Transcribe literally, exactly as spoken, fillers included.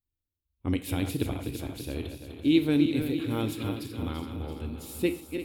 I'm excited about this episode, even if it has had to come out more than six